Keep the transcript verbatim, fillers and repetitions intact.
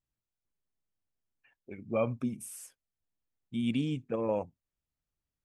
El One Piece. Kirito.